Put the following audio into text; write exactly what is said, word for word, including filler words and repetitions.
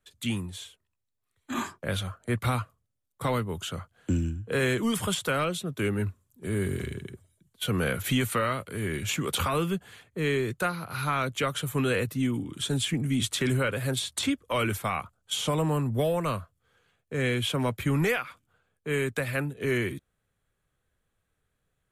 jeans. Altså, et par cowboybukser. Mm. Øh, ud fra størrelsen at dømme, øh, som er fireogfyrre syvogtredive, øh, der har Jocks fundet af, at de jo sandsynligvis tilhørte hans tip-oldefar, Solomon Warner, øh, som var pioner, øh, da han øh,